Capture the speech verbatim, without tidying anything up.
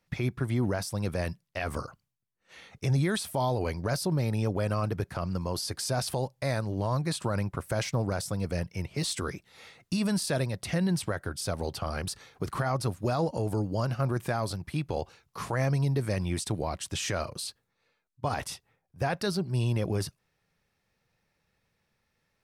pay-per-view wrestling event ever. In the years following, WrestleMania went on to become the most successful and longest-running professional wrestling event in history, even setting attendance records several times, with crowds of well over one hundred thousand people cramming into venues to watch the shows. But that doesn't mean it was